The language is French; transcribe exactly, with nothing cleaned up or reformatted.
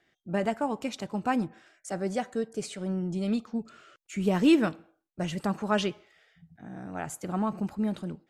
Bah d'accord, ok, je t'accompagne. Ça veut dire que tu es sur une dynamique où tu y arrives, bah je vais t'encourager. Euh, voilà, c'était vraiment un compromis entre nous.